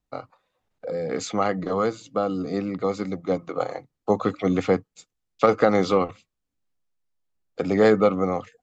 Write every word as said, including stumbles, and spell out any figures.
آه، اسمها الجواز بقى، ال- ايه الجواز اللي بجد بقى، يعني فكك من اللي فات. فات كان هزار، اللي جاي ضرب نار.